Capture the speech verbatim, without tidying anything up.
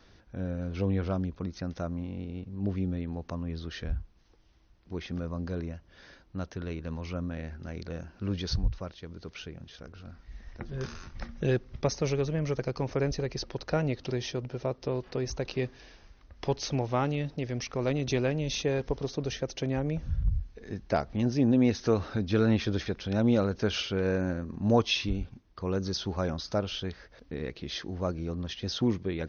żołnierzami, policjantami i mówimy im o Panu Jezusie, głosimy Ewangelię na tyle, ile możemy, na ile ludzie są otwarci, aby to przyjąć. Także Pastorze, rozumiem, że taka konferencja, takie spotkanie, które się odbywa, to, to jest takie podsumowanie, nie wiem, szkolenie, dzielenie się po prostu doświadczeniami? Tak, między innymi jest to dzielenie się doświadczeniami, ale też e, młodsi koledzy słuchają starszych, jakieś uwagi odnośnie służby, jak